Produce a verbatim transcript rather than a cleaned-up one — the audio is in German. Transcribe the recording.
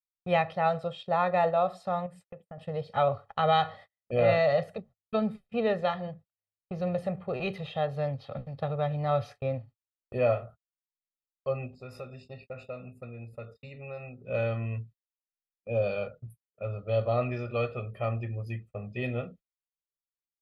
Ja klar, und so Schlager-Love-Songs gibt's natürlich auch. Aber, Ja. äh, es gibt schon viele Sachen, die so 'n bisschen poetischer sind und darüber hinausgehen. Ja. Und das hatte ich nicht verstanden von den Vertriebenen, ähm, äh, also wer waren diese Leute und kam die Musik von denen?